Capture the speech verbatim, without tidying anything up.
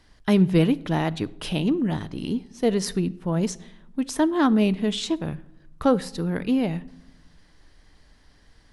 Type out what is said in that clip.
"I'm very glad you came, Ratty," said a sweet voice, which somehow made her shiver, close to her ear.